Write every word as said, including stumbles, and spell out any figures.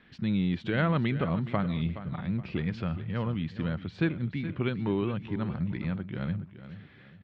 I større eller mindre omfang i mange klasser. Jeg underviste i hvert fald selv en del på den måde, og kender mange lærere, der gør det.